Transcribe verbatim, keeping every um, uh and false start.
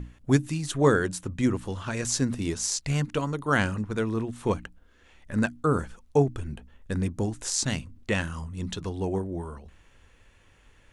With these words, the beautiful Hyacinthia stamped on the ground with her little foot, and the earth opened, and they both sank down into the lower world.